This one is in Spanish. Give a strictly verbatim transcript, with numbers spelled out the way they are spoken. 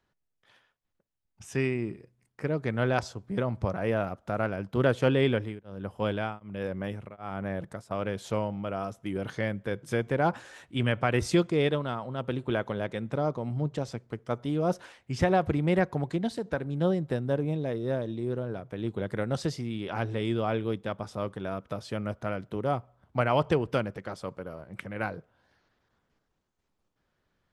Sí, creo que no la supieron por ahí adaptar a la altura. Yo leí los libros de los Juegos del Hambre, de Maze Runner, Cazadores de Sombras, Divergente, etcétera, y me pareció que era una, una película con la que entraba con muchas expectativas, y ya la primera como que no se terminó de entender bien la idea del libro en la película. Creo, no sé si has leído algo y te ha pasado que la adaptación no está a la altura. Bueno, a vos te gustó en este caso, pero en general.